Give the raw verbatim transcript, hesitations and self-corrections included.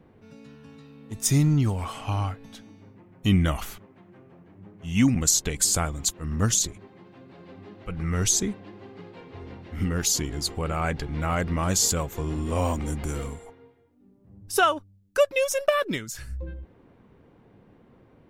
It's in your heart. Enough. You mistake silence for mercy. But mercy? Mercy is what I denied myself long ago. So, good news and bad news.